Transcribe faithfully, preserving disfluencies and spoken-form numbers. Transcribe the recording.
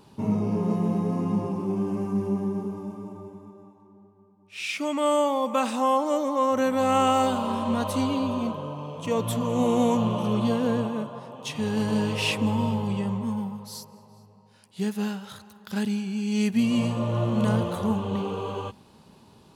شما بهار رحمتین، جاتون روی چشمای ماست. یه وقت غریبی نکنی.